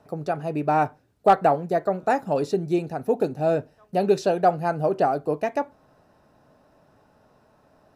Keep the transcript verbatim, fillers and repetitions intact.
không trăm hai mươi ba, hoạt động và công tác Hội Sinh viên thành phố Cần Thơ nhận được sự đồng hành hỗ trợ của các cấp